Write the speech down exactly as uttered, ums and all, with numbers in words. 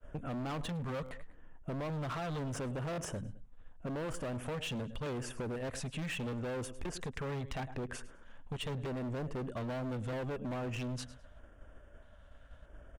a mountain brook, among the highlands of the Hudson, a most unfortunate place for the execution of those piscatory tactics which had been invented along the velvet margins